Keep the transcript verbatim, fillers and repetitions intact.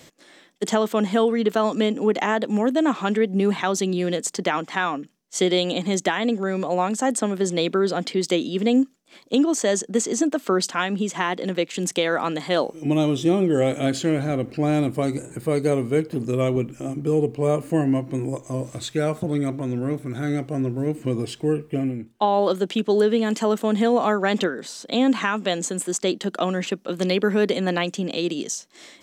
The Telephone Hill redevelopment would add more than one hundred new housing units to downtown. Sitting in his dining room alongside some of his neighbors on Tuesday evening, Ingle says this isn't the first time he's had an eviction scare on the Hill. When I was younger, I, I sort of had a plan if I if I got evicted that I would uh, build a platform up and uh, a scaffolding up on the roof and hang up on the roof with a squirt gun. And all of the people living on Telephone Hill are renters and have been since the state took ownership of the neighborhood in the nineteen eighties.